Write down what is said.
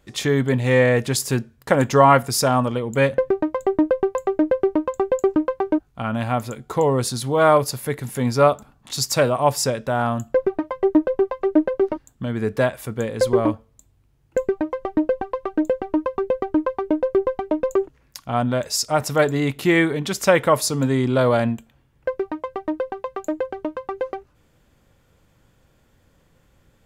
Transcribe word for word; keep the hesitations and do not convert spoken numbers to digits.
tube in here just to kind of drive the sound a little bit. And I have the chorus as well to thicken things up. Just take the offset down. Maybe the depth a bit as well. And let's activate the E Q and just take off some of the low end.